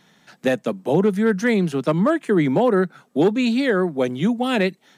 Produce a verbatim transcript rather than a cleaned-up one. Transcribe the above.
that the boat of your dreams with a Mercury motor will be here when you want it,